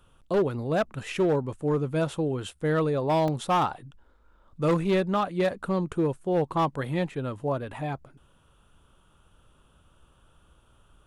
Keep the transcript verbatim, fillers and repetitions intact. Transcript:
Owen leapt ashore before the vessel was fairly alongside, though he had not yet come to a full comprehension of what had happened.